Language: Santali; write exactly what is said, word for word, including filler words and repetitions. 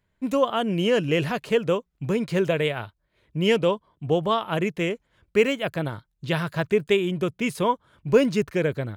ᱫᱚ ᱟᱨ ᱱᱤᱭᱟᱹ ᱞᱮᱞᱦᱟ ᱠᱷᱮᱞ ᱫᱚ ᱵᱟᱹᱧ ᱠᱷᱮᱞ ᱫᱟᱲᱮᱭᱟᱜᱼᱟ ᱾ ᱱᱤᱭᱟᱹ ᱫᱚ ᱵᱳᱵᱟ ᱟᱹᱨᱤᱛᱮ ᱯᱮᱨᱮᱡ ᱟᱠᱟᱱᱟ ᱡᱟᱦᱟᱸ ᱠᱷᱟᱹᱛᱤᱨ ᱛᱮ ᱤᱧ ᱫᱚ ᱛᱤᱥ ᱦᱚᱸ ᱵᱟᱹᱧ ᱡᱤᱛᱠᱟᱹᱨ ᱟᱠᱟᱱᱟ ᱾